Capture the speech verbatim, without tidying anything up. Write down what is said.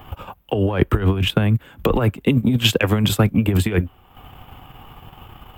a white privilege thing, but like, and you just, everyone just like gives you like